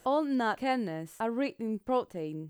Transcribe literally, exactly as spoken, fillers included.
All nut kernels are rich in protein.